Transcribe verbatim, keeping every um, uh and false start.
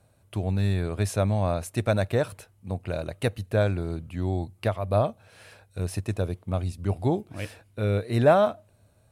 tourné récemment à Stepanakert, donc la, la capitale du Haut-Karabakh. Euh, c'était avec Maryse Burgot. Oui. Euh, et là,